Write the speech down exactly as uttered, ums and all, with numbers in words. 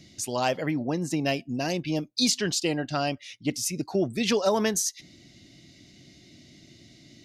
It's live every Wednesday night, nine p m Eastern Standard Time. You get to see the cool visual elements.